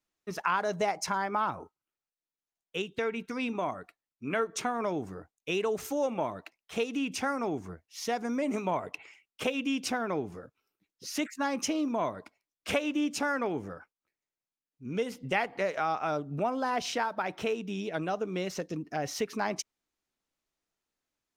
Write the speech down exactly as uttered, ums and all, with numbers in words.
out of that timeout. eight thirty-three mark, Nurk turnover. eight oh four mark, K D turnover. seven minute mark, K D turnover. six nineteen mark, K D turnover. Miss that uh, uh, one last shot by K D, another miss at the uh, six nineteen.